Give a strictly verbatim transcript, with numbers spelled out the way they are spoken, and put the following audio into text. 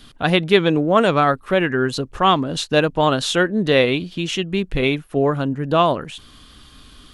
I had given one of our creditors a promise that upon a certain day he should be paid four hundred dollars.